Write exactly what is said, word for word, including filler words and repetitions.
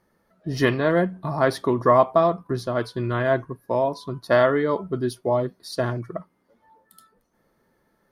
Jeanneret, a high school dropout, resides in Niagara Falls, Ontario with his wife Sandra.